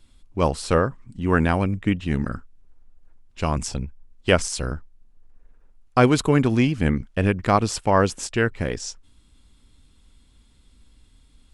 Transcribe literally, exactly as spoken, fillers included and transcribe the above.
Well, sir, you are now in good humor. Johnson. Yes, sir. I was going to leave him and had got as far as the staircase.